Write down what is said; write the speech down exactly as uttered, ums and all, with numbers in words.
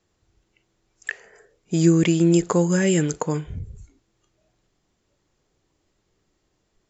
юрий николаенко